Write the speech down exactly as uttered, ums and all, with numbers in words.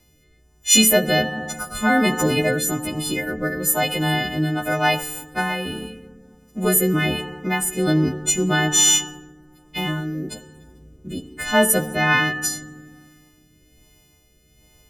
She said that karmically there was something here, where it was like in, a, in another life I was in my masculine too much, and because of that,